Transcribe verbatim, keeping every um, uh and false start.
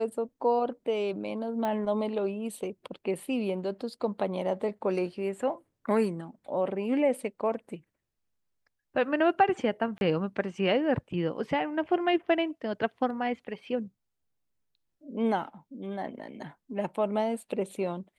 Eso corte, menos mal no me lo hice, porque sí, viendo tus compañeras del colegio y eso, uy, no, horrible ese corte. Pero a mí no me parecía tan feo, me parecía divertido. O sea, una forma diferente, otra forma de expresión. No, no, no, no. La forma de expresión.